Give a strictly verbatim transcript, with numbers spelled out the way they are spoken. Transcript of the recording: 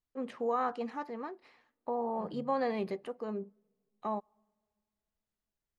좀 좋아하긴 하지만, 어, 음, 이번에는 이제 조금, 어,